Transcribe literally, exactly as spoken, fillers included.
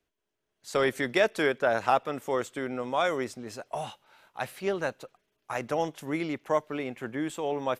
So if you get to it, that happened for a student of mine recently, said, oh, I feel that I don't really properly introduce all of my